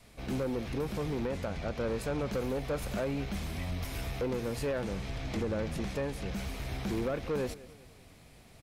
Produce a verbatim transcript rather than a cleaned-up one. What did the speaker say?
donde el triunfo es mi meta. Atravesando tormentas hay en el océano de la existencia. Mi barco de